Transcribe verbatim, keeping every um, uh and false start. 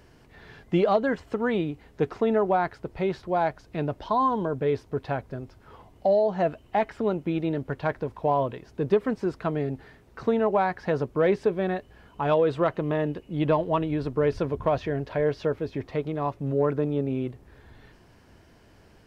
The other three, the cleaner wax, the paste wax, and the polymer-based protectant, all have excellent beading and protective qualities. The differences come in, cleaner wax has abrasive in it. I always recommend you don't want to use abrasive across your entire surface. You're taking off more than you need.